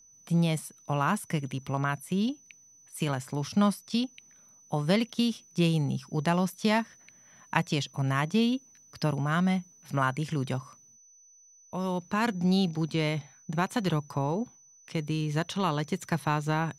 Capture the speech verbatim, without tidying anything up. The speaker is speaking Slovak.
Dnes o láske k diplomácii, sile slušnosti, o veľkých dejinných udalostiach a tiež o nádeji, ktorú máme v mladých ľuďoch. O pár dní bude dvadsať rokov, kedy začala letecká fáza